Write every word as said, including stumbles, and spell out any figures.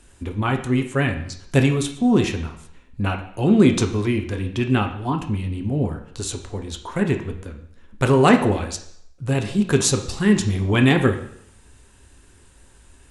and of my three friends, that he was foolish enough not only to believe that he did not want me any more to support his credit with them, but likewise that he could supplant me whenever